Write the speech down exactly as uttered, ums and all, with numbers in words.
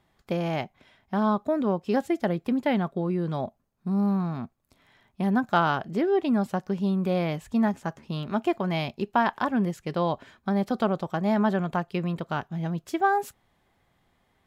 で、あー今度気がついたら行ってみたいな、こういうの。うん。いや、なんかジブリの作品で好きな作品、まあ結構ね、いっぱいあるんですけど、まあね、トトロとかね、魔女の宅急便とか、まあ、でも一番好